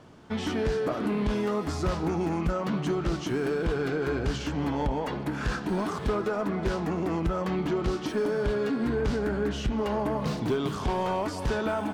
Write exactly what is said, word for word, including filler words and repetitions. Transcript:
بند میاد زبونم جلو چشمات، وقت دادم گمونم جلو چشمات. دل خواست دلم